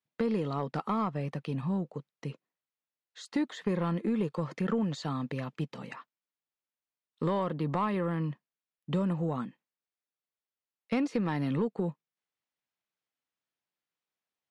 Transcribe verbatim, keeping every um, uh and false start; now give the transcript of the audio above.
Pelilauta aaveitakin houkutti. Styxvirran yli kohti runsaampia pitoja. Lordi Byron, Don Juan. Ensimmäinen luku.